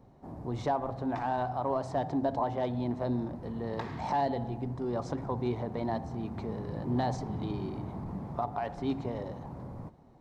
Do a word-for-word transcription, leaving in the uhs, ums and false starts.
وجابرت مع رؤساء تنبتغى جايين فهم الحالة اللي قدوا يصلحوا بها بينات ذيك الناس اللي وقعت ذيك